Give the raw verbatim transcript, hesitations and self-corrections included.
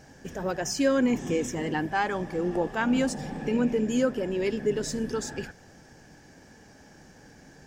Estas vacaciones que se adelantaron, que hubo cambios, tengo entendido que a nivel de los centros